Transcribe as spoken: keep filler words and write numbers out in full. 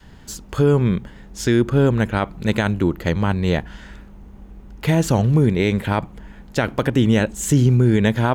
เพิ่มซื้อเพิ่มนะครับในการดูดไขมันเนี่ยแค่ สองหมื่น เองครับจากปกติเนี่ย สี่หมื่น นะครับ